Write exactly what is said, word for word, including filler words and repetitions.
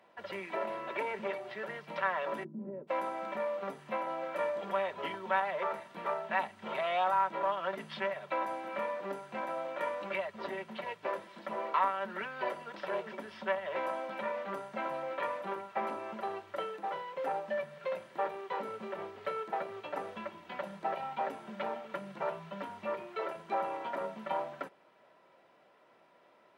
To get hip to this timely tip. When you make that California trip, get your kicks on Route sixty-six.